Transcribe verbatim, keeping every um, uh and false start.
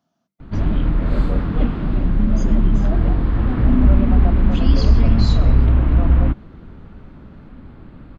Please bring soap.